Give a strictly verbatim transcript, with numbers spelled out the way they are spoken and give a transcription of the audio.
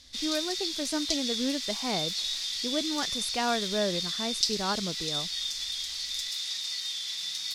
If you were looking for something in the root of the hedge, you wouldn't want to scour the road in a high-speed automobile.